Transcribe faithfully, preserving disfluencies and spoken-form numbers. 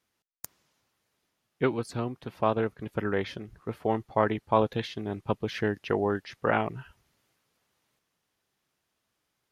It was home to Father of Confederation, Reform Party politician and publisher George Brown.